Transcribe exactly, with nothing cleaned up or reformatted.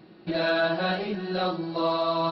لا إله إلا الله.